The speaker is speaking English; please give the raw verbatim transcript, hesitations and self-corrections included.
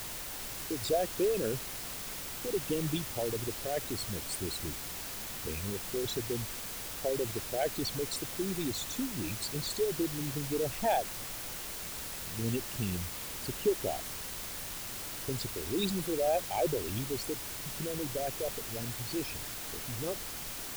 But Zach Banner would again be part of the practice mix this week. Banner, of course, had been part of the practice mix the previous two weeks and still didn't even get a hat when it came to kickoff. Principal reason for that, I believe, is that he can only back up at one position. If he's not